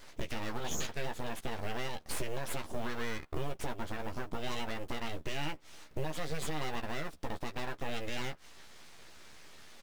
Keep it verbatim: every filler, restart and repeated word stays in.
y que en algunas partidas en las que rodea, si no se jugaba mucho, pues a lo mejor podía levantar el pie. No sé si eso era verdad, pero está claro que hoy en día